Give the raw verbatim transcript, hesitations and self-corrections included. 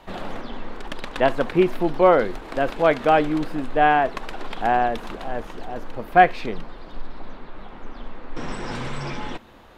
That's a peaceful bird. That's why God uses that as, as, as perfection.